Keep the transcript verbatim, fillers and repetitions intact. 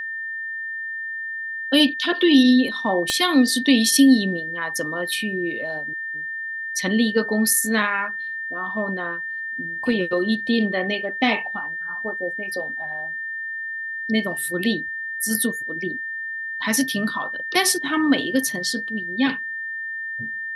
诶，他对于好像是对于新移民啊，怎么去呃成立一个公司啊，然后呢，嗯，会有一定的那个贷款啊，或者那种呃那种福利，资助福利，还是挺好的。但是它每一个城市不一样。